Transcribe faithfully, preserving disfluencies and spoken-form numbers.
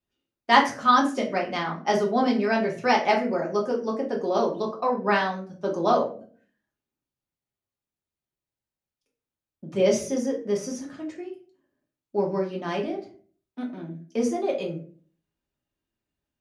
That's constant right now. As a woman, you're under threat everywhere. Look at look at the globe. Look around the globe. This is a this is a country where we're united? Mm-mm. Isn't it in